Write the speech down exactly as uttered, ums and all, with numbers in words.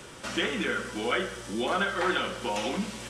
Say there, boy. Wanna earn a bone?